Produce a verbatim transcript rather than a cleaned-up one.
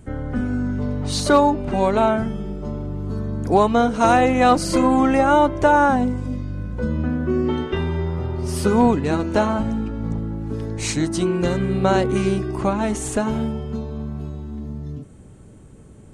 收破烂，我们还要塑料袋，塑料袋十斤能买一块三。